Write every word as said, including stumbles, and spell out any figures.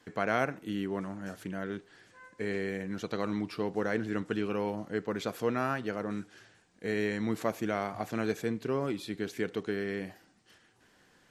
parar y bueno, al final eh, nos atacaron mucho por ahí, nos dieron peligro eh, por esa zona, llegaron eh, muy fácil a, a zonas de centro y sí que es cierto que